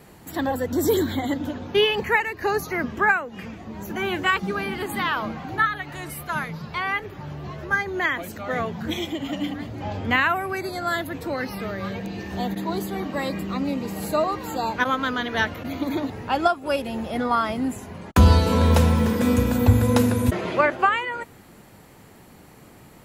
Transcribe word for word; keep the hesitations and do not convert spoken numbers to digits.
ten dollars at Disneyland. The Incredicoaster broke, so they evacuated us out. Not a good start. And my mask broke. Now we're waiting in line for Toy Story. And if Toy Story breaks, I'm gonna be so upset. I want my money back. I love waiting in lines. We're finally